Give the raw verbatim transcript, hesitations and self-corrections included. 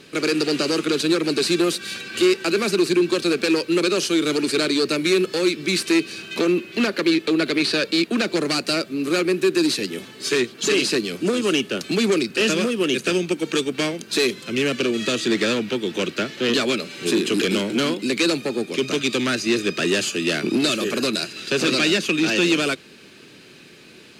Reverendo montador con el señor Montesinos, que además de lucir un corte de pelo novedoso y revolucionario, también hoy viste con una, cami una camisa y una corbata realmente de diseño. Sí, de sí, diseño. Muy bonita. Muy bonita. Es estaba, muy bonita. Estaba un poco preocupado. Sí. A mí me ha preguntado si le quedaba un poco corta. Sí. Ya, bueno. He sí, dicho que no. no. Le queda un poco corta. Que un poquito más y es de payaso ya. No, no, sí. perdona. O sea, es perdona. El payaso listo Ay, lleva la...